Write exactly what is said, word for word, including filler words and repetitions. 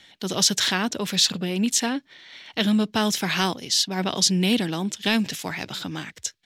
dat als het gaat over Srebrenica er een bepaald verhaal is waar we als Nederland ruimte voor hebben gemaakt.